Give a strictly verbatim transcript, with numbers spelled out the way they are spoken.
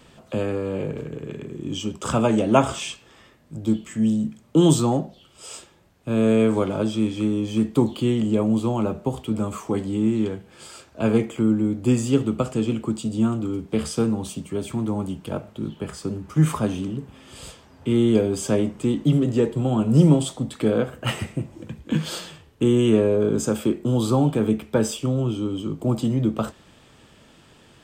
Euh, je travaille à l'Arche depuis onze ans. Euh, voilà, j'ai, j'ai, j'ai toqué il y a onze ans à la porte d'un foyer euh, avec le, le désir de partager le quotidien de personnes en situation de handicap, de personnes plus fragiles. Et euh, ça a été immédiatement un immense coup de cœur. Et euh, ça fait onze ans qu'avec passion, je, je continue de partager.